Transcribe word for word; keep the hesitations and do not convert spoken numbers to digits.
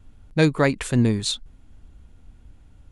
No great for news.